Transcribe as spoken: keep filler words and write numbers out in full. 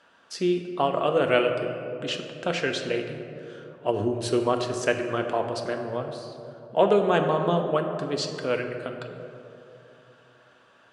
See, our other relative, Bishop Tusher's lady, of whom so much is said in my papa's memoirs, although my mamma went to visit her in the country.